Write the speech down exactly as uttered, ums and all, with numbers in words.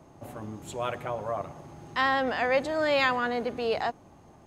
from Salida, Colorado? Um, originally, I wanted to be a